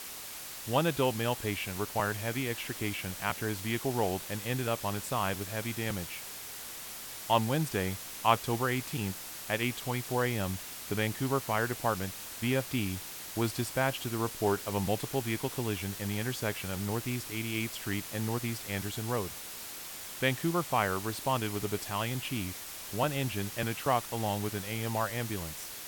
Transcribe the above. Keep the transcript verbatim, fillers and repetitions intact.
One adult male patient required heavy extrication after his vehicle rolled and ended up on its side with heavy damage. On Wednesday, October eighteenth, at eight twenty-four a m, the Vancouver Fire Department, V F D, was dispatched to the report of a multiple vehicle collision in the intersection of Northeast eighty-eighth Street and Northeast Anderson Road. Vancouver Fire responded with a battalion chief, one engine and a truck along with an A M R ambulance.